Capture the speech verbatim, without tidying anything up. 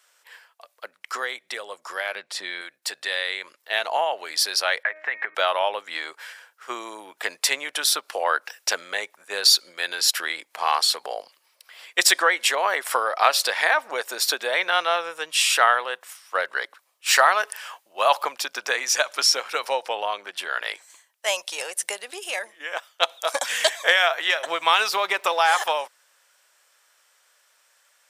a great deal of gratitude today and always as I, I think about all of you who continue to support to make this ministry possible. It's a great joy for us to have with us today none other than Charlotte Frederick. Charlotte, welcome to today's episode of Hope Along the Journey. Thank you. It's good to be here. Yeah. yeah, yeah. We might as well get the laugh over.